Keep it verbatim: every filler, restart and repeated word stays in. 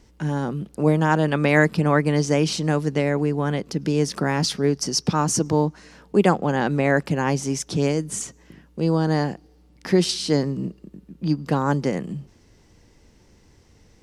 Um, we're not an American organization over there. We want it to be as grassroots as possible. We don't want to Americanize these kids. We want a Christian Ugandan